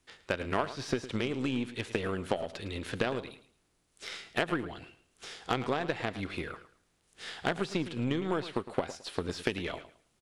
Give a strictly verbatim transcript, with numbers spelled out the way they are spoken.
that a narcissist may leave if they are involved in infidelity. Everyone, I'm glad to have you here. I've received numerous requests for this video.